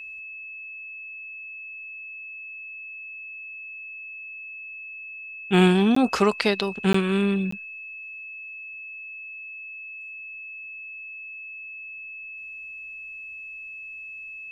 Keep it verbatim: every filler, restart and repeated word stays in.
음, 그렇게도, 음,